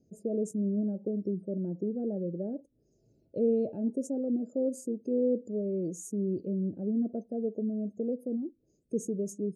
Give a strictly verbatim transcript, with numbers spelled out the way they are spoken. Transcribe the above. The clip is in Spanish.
sociales ni una cuenta informativa, la verdad. Eh, antes a lo mejor sí que, pues, si en, había un apartado como en el teléfono, que si